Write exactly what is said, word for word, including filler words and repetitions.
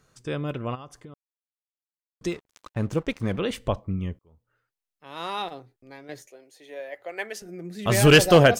T M R dvanáct. Ty Entropic nebyly špatný, jako. A, nemyslím si, že jako nemyslím, musíš... A Zuristo Head,